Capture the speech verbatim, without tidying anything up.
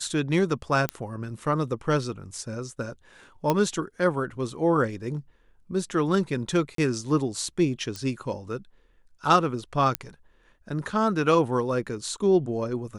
stood near the platform in front of the president, says that while Mister Everett was orating, Mister Lincoln took his little speech, as he called it, out of his pocket and conned it over like a schoolboy with a